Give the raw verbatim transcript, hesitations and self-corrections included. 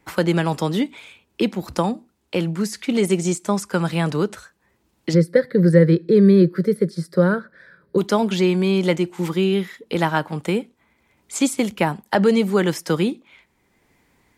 parfois des malentendus, et pourtant, elle bouscule les existences comme rien d'autre. J'espère que vous avez aimé écouter cette histoire, autant que j'ai aimé la découvrir et la raconter. Si c'est le cas, abonnez-vous à Love Story.